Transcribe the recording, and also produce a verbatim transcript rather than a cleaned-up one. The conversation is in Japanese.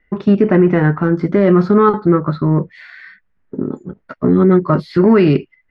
聞いてたみたいな感じで、まあ、その後なんかそう、なんだったかな、なんかすごい、